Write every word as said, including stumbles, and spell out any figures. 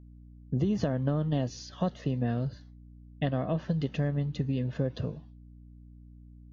These are known as hot females and are often determined to be infertile.